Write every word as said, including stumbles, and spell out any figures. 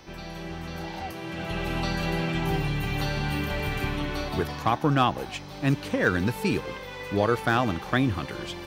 With proper knowledge and care in the field, waterfowl and crane hunters